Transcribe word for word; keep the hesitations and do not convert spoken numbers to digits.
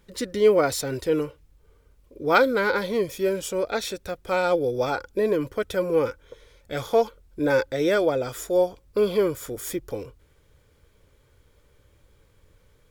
Gyidin wɔ asante no, waa na ahemfie nso ahyeta paa wɔ waa ne ne mpɔtam a ɛhɔ na ɛyɛ walafoɔ nhemfo fipɔn.